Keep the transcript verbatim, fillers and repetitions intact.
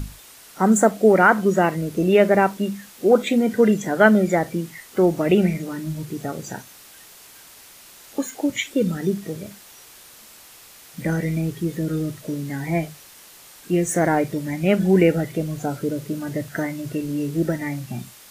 हम सबको रात गुजारने के लिए अगर आपकी ओरछी में थोड़ी जगह मिल जाती तो बड़ी मेहरबानी होती ताऊ साहब। उस कोठरी के मालिक बोले, डरने की जरूरत कोई ना है, ये सराय तो मैंने भूले भटके मुसाफिरों की मदद करने के लिए ही बनाई है।